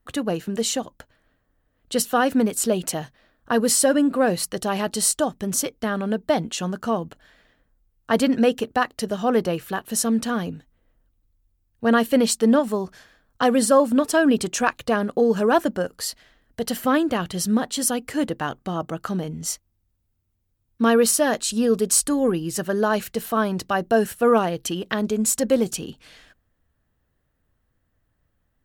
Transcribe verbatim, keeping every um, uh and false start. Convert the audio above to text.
walked away from the shop. Just five minutes later, I was so engrossed that I had to stop and sit down on a bench on the cob. I didn't make it back to the holiday flat for some time. When I finished the novel, I resolved not only to track down all her other books, but to find out as much as I could about Barbara Comyns. My research yielded stories of a life defined by both variety and instability,